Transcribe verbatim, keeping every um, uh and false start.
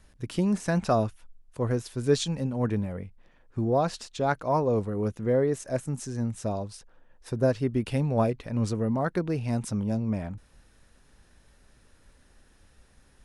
The king sent off for his physician in ordinary, who washed Jack all over with various essences and salves, so that he became white and was a remarkably handsome young man.